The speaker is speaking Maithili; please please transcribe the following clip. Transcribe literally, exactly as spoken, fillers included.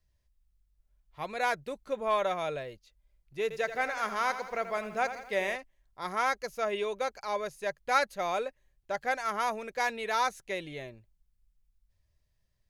हमरा दुख भऽ रहल अछि जे जखन अहाँक प्रबंधककेँ अहाँक सहयोगक आवश्यकता छल तखन अहाँ हुनका निराश कयलियनि।